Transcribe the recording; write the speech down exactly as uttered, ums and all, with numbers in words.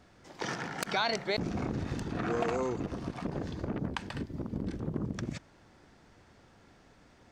Got it, bitch. Whoa.